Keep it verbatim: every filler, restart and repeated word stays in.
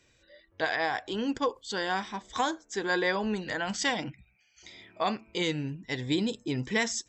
Der er ingen på, så jeg har fred til at lave min annoncering om en, at vinde en plads